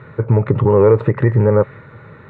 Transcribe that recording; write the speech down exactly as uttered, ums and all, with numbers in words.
ممكن تكون غيرت فكرتي ان انا